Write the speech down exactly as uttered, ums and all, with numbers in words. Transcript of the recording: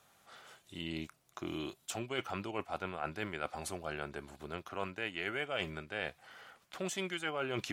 이 그 정부의 감독을 받으면 안 됩니다. 방송 관련된 부분은. 그런데 예외가 있는데 통신 규제 관련